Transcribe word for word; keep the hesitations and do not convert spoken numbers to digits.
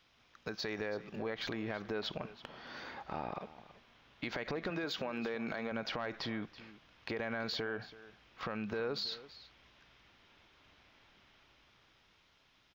let's say that we actually have this one. Uh, if I click on this one, then I'm gonna try to get an answer from this.